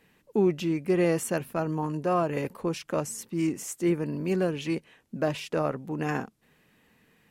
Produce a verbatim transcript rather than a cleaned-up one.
او جیگر سرفرماندار کشکاسپی ستیون میلر جی بشدار بونه.